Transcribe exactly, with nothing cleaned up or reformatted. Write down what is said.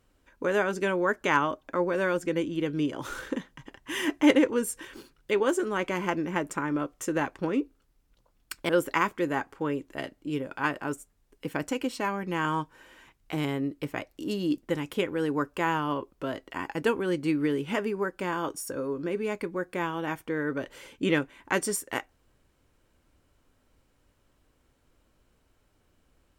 whether I was going to work out or whether I was going to eat a meal. And it was, it wasn't like I hadn't had time up to that point. It was after that point that, you know, I, I was, if I take a shower now and if I eat, then I can't really work out, but I, I don't really do really heavy workouts. So maybe I could work out after, but you know, I just, I,